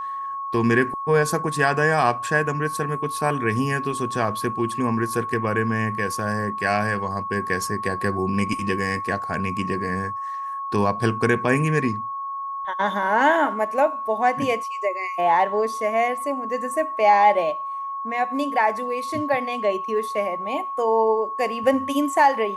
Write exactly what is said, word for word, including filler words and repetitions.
तो मेरे को ऐसा कुछ याद आया, आप शायद अमृतसर में कुछ साल रही हैं, तो सोचा आपसे पूछ लूं अमृतसर के बारे में, कैसा है, क्या है वहाँ पे, कैसे क्या क्या घूमने की जगह है, क्या खाने की जगह है। तो आप हेल्प कर पाएंगी मेरी? हाँ हाँ, मतलब बहुत ही अच्छी जगह है यार, वो शहर से मुझे जैसे प्यार है। मैं अपनी ग्रेजुएशन करने गई थी उस शहर में, तो करीबन तीन साल रही